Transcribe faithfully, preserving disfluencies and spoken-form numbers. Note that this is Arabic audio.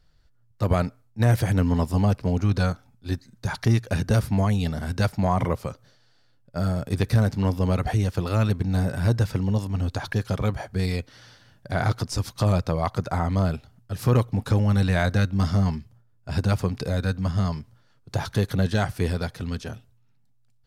طبعا نعرف إحنا المنظمات موجودة لتحقيق أهداف معينة، أهداف معرفة. آه إذا كانت منظمة ربحية في الغالب إن هدف المنظمة هو تحقيق الربح بعقد صفقات أو عقد أعمال. الفرق مكونة لإعداد مهام، أهدافهم إعداد مهام وتحقيق نجاح في هذاك المجال.